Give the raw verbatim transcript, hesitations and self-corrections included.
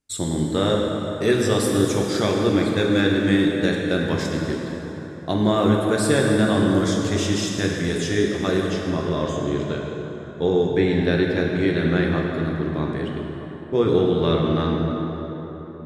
Sonunda Elzaslı çoxuşaqlı məktəb müəllimi dərddən başını itirdi. Amma rütbəsi əlindən alınmış keşiş tərbiyəçi hayır çıxmağı arzulayırdı. O, beyinləri tərbiyə eləmək haqqını qurban verdi. Qoy oğullarından